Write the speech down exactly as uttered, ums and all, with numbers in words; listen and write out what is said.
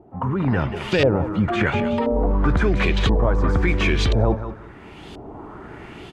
greener, fairer future. The toolkit comprises features to help